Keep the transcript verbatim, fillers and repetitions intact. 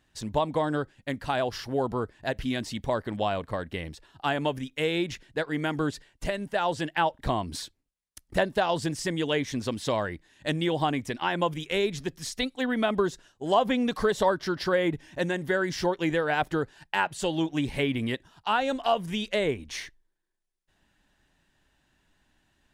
Bumgarner and Kyle Schwarber at P N C Park in wildcard games. I am of the age that remembers ten thousand outcomes, ten thousand simulations, I'm sorry, and Neil Huntington. I am of the age that distinctly remembers loving the Chris Archer trade and then very shortly thereafter absolutely hating it. I am of the age